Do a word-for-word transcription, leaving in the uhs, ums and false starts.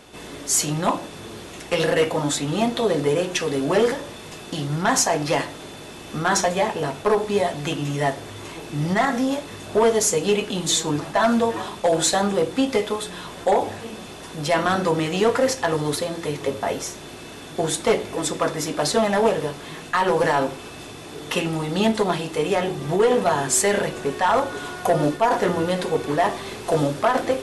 sino el reconocimiento del derecho de huelga y más allá, más allá la propia dignidad. Nadie puede seguir insultando o usando epítetos o llamando mediocres a los docentes de este país. Usted, con su participación en la huelga, ha logrado que el movimiento magisterial vuelva a ser respetado como parte del movimiento popular, como parte